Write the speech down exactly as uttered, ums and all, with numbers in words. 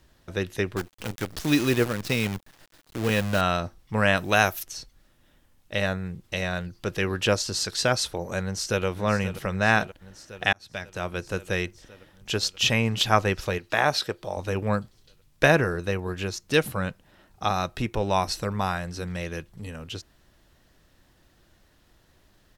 They they were a completely different team when uh, Morant left, and and but they were just as successful. And instead of learning instead from of, that instead of, aspect of, of it, that they just changed how they played basketball. They weren't better; they were just different. Uh, people lost their minds and made it, you know, just.